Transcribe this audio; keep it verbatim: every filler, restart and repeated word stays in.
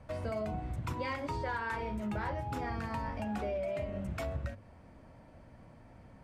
So, yan siya. Yan yung balot niya. And then,